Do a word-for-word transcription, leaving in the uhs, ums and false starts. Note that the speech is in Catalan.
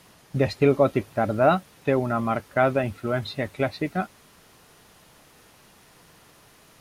D'estil gòtic tardà, té una marcada influència clàssica.